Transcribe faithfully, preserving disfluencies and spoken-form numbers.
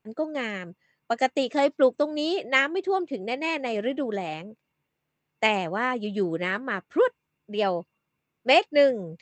มันก็งาม ปกติเคยปลูกตรงนี้ น้ำไม่ท่วมถึงแน่ ๆ ในฤดูแล้ง แต่ว่าอยู่ ๆ น้ำมาพรวดเดียว เมตรหนึ่ง